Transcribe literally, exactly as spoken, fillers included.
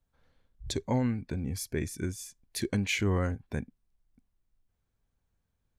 to own the new spaces, to ensure that